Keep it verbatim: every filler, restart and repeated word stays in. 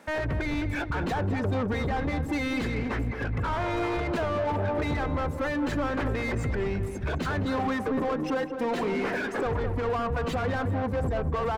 And that is the reality. I know me and my friends on these streets, and you is no threat to we. So if you want to try and prove yourself, go right.